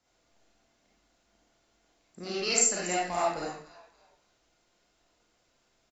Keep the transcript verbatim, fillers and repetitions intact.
невеста для папы